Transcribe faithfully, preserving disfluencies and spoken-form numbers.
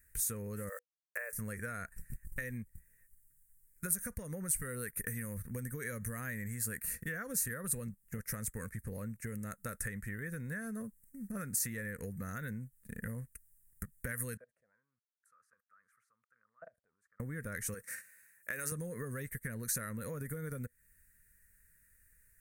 episode or anything like that. And there's a couple of moments where, like, you know, when they go to O'Brien and he's like, yeah, I was here, I was the one, you know, transporting people on during that, that time period, and yeah, no, I didn't see any old man, and, you know, Beverly did come in, sort of said thanks for something and left. It was kind of weird, actually. And there's a moment where Riker kind of looks at her, I'm like, oh, are they going to go down the